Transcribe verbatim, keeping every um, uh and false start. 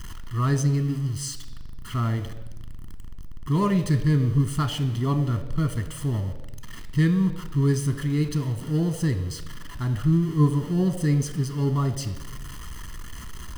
rising in the east, cried, "Glory to him who fashioned yonder perfect form, him who is the creator of all things, and who over all things is almighty.